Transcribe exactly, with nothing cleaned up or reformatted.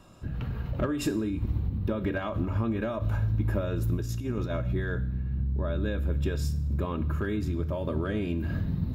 I recently dug it out and hung it up because the mosquitoes out here where I live have just gone crazy with all the rain.